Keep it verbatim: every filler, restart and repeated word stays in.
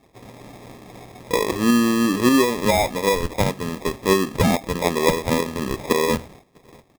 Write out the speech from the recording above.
Uh, he, he ain't not the heavy company, because he's dropping on the way home from the store.